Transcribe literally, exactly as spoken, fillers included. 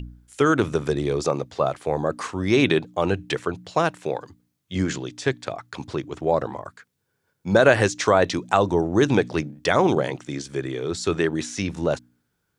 third of the videos on the platform are created on a different platform, usually TikTok, complete with watermark. Meta has tried to algorithmically downrank these videos so they receive less